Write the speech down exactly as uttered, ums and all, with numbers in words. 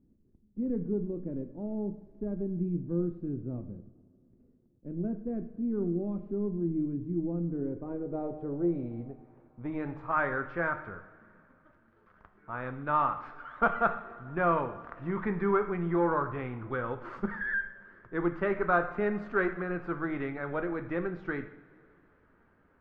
Get a good look at it, all seventy verses of it. And let that fear wash over you as you wonder if I'm about to read the entire chapter. I am not. No, you can do it when you're ordained, Will. It would take about ten straight minutes of reading, and what it would demonstrate